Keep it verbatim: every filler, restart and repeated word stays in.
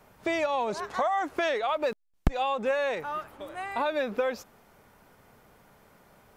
Oh, it's perfect. I've been thirsty all day. Oh, I've been thirsty.